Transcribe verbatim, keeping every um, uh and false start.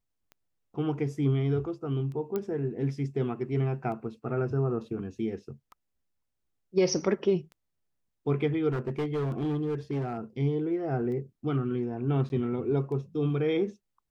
Como que sí me ha ido costando un poco es el, el sistema que tienen acá, pues para las evaluaciones y eso. ¿Y eso por qué? Porque figúrate que yo en la universidad, eh, lo ideal es, bueno, lo ideal no, sino lo, lo costumbre es